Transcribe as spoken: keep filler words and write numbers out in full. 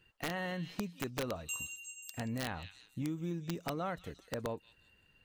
and hit the bell icon. And now you will be alerted about